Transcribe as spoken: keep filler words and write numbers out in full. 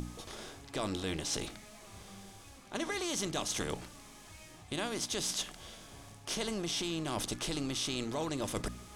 gun lunacy. And it really is industrial. You know, it's just killing machine after killing machine, rolling off a